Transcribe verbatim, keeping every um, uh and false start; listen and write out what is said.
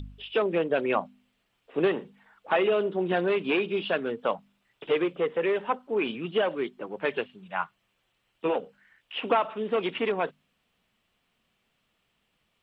추정된다며 군은 관련 동향을 예의주시하면서 재배태세를 확고히 유지하고 있다고 밝혔습니다. 또 추가 분석이 필요하다.